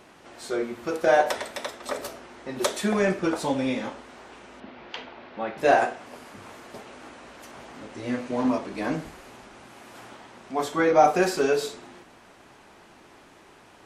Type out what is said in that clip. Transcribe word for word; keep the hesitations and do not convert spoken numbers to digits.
So you put that into two inputs on the amp, like that. Let the amp warm up again. What's great about this is